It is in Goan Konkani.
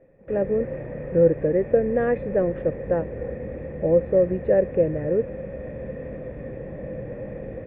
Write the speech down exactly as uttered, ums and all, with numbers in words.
लागून धर्तरेचो नाश जावंक शकता असो विचार केल्यारूच